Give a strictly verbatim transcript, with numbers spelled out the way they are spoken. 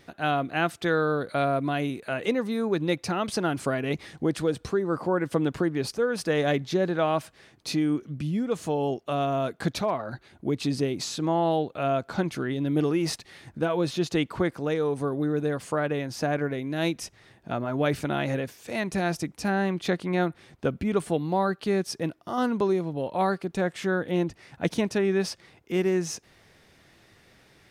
Um, after uh, my uh, interview with Nick Thompson on Friday, which was pre-recorded from the previous Thursday, I jetted off to beautiful uh, Qatar, which is a small uh, country in the Middle East. That was just a quick layover. We were there Friday and Saturday night. Uh, my wife and I had a fantastic time checking out the beautiful markets and unbelievable architecture. And I can't tell you this, it is...